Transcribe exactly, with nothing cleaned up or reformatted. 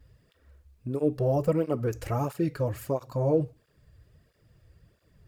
No bothering about traffic or fuck all.